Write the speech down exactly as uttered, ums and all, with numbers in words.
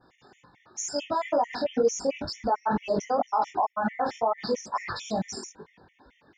Superlative received the medal of honor for his actions.